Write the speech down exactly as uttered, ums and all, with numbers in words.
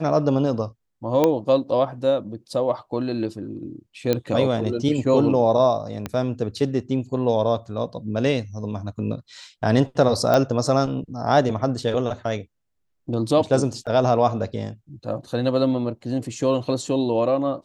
على قد ما نقدر. ما هو غلطة واحدة بتسوح كل اللي في الشركة او ايوه يعني كل اللي في التيم كله الشغل. وراه، يعني فاهم، انت بتشد التيم كله وراك، اللي هو طب ما ليه؟ طب ما احنا كنا، يعني انت لو سألت مثلا عادي ما حدش هيقول لك حاجه، مش بالظبط. لازم تشتغلها لوحدك يعني. انت هتخلينا بدل ما مركزين في الشغل نخلص الشغل اللي ورانا،